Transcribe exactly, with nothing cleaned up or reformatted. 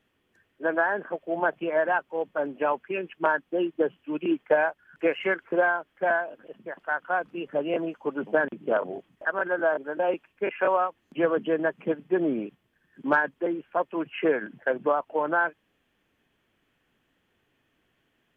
لەلایەن حکوومەتی عێراق و پەنجا و پێنج مادەی دەستوری کە پێشێل کرا کە استحقاقاتی هەرێمی کوردستانی تیابوو. ئەمە لەلای کێشەوە جێبەجێ نەکردنی مادەی سەد و چل کردووە قۆناغ